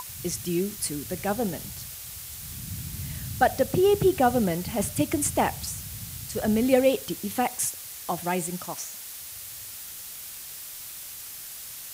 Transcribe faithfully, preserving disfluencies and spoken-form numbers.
is due to the government. But the P A P government has taken steps to ameliorate the effects of rising costs.